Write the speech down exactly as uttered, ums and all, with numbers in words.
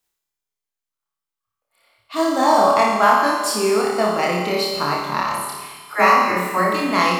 Hello, and welcome to the Wedding Dish Podcast. Grab your fork and knife